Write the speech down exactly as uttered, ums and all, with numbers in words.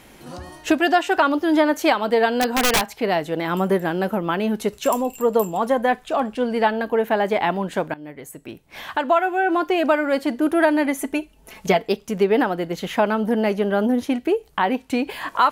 সুপ্রিয় দর্শক, আমন্ত্রণ জানাচ্ছি আমাদের রান্নাঘরের আজকের আয়োজনে। আমাদের রান্নাঘর মানেই হচ্ছে চমকপ্রদ, মজাদার, চটজলদি রান্না করে ফেলা যায় এমন সব রান্নার রেসিপি। আর বরাবরের মতো এবারও রয়েছে দুটো রান্নার রেসিপি, যার একটি দেবেন আমাদের দেশের স্বনামধন্য একজন রন্ধনশিল্পী, আরেকটি